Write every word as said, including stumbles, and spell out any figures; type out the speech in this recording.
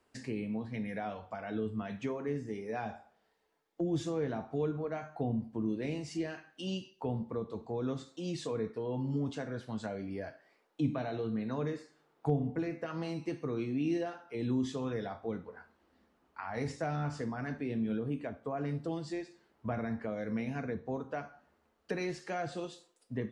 que hemos generado para los mayores de edad. Uso de la pólvora con prudencia y con protocolos y sobre todo mucha responsabilidad. Y para los menores, completamente prohibida el uso de la pólvora. A esta semana epidemiológica actual entonces, Barrancabermeja reporta tres casos de